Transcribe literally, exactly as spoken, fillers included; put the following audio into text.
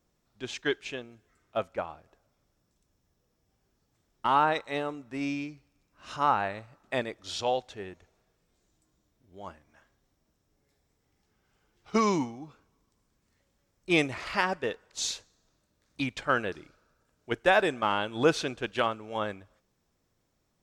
description of God. I am the high and exalted one who inhabits eternity. With that in mind, listen to John one